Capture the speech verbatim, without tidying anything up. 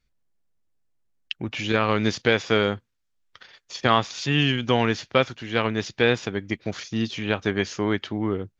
Où tu gères une espèce, euh, c'est un civ dans l'espace où tu gères une espèce avec des conflits, tu gères tes vaisseaux et tout. euh.